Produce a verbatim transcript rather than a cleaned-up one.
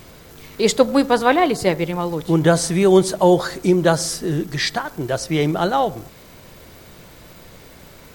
И чтобы мы позволяли себя перемолоть. Und dass wir uns auch ihm das gestatten, dass wir ihm erlauben.